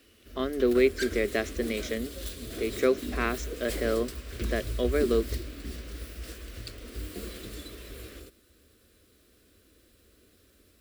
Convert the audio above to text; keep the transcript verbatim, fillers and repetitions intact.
On the way to their destination, they drove past a hill that overlooked